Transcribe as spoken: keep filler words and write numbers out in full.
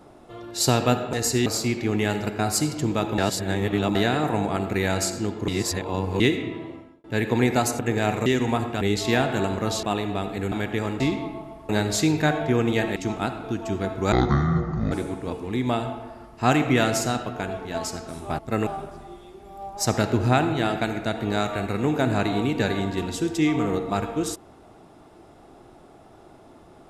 Sahabat P S I Dionian terkasih, jumpa kembali dengan saya Romo Andreas Nugroho S O H dari komunitas pendengar Rumah Indonesia dalam Res Palembang Indonesia dengan singkat Dionian Jumat tujuh Februari dua ribu dua puluh lima, hari biasa pekan biasa keempat. Renung Sabda Tuhan yang akan kita dengar dan renungkan hari ini dari Injil Suci menurut Markus